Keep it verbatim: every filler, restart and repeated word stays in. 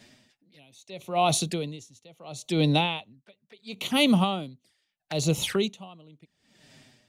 you know, Steph Rice is doing this and Steph Rice is doing that. But, but you came home as a three-time Olympic